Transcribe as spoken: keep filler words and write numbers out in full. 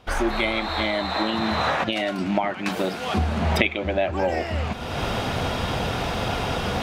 the game and bring in Martin to take over that role.